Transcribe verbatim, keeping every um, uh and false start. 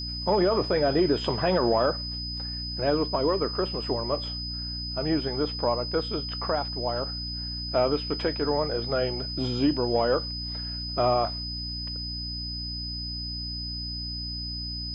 Oh, the other thing I need is some hanger wire. And as with my other Christmas ornaments, I'm using this product. This is craft wire. Uh, this particular one is named Zebra Wire. Uh,